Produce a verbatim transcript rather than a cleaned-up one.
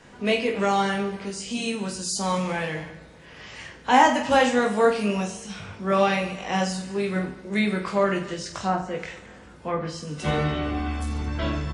make it rhyme because he was a songwriter. I had the pleasure of working with Roy as we re- re-recorded this classic Orbison tune.